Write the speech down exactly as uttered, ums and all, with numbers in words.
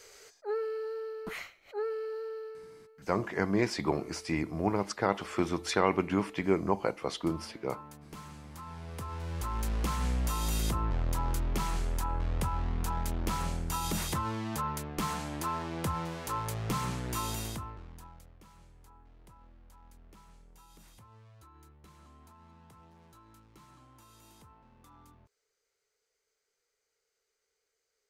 Dank Ermäßigung ist die Monatskarte für Sozialbedürftige noch etwas günstiger.